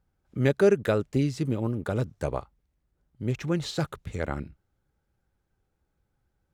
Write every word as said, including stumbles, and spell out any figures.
مےٚ کٔر غلطی ز مےٚ اوٚن غلط دوا۔ مےٚ چھ وۄنۍ سخ پھیران۔